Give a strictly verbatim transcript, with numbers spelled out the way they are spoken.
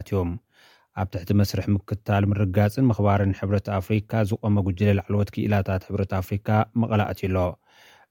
እዮም ኣብ ትሕቲ መስርሕ ምክትታል ምርጋፅን ምኽባርን ሕብረት ኣፍሪካ ዝቆመ ጉጅለ ላዕለዎት ክኢላታት ሕብረት ኣፍሪካ መቐላእትዩ ኣሎ